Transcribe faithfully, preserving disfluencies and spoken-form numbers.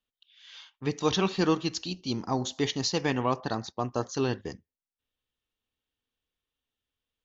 Vytvořil chirurgický tým a úspěšně se věnoval transplantaci ledvin.